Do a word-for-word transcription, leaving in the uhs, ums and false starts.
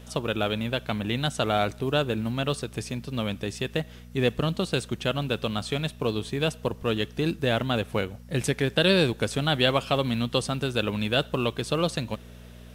sobre la avenida Camelinas a la altura del número setecientos noventa y siete y de pronto se escucharon detonaciones producidas por proyectil de arma de fuego. El secretario de Educación había bajado minutos antes de la unidad, por lo que solo se encontró